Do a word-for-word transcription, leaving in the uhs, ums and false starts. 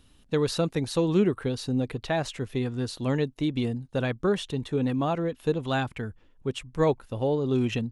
There was something so ludicrous in the catastrophe of this learned Thebian that I burst into an immoderate fit of laughter, which broke the whole illusion.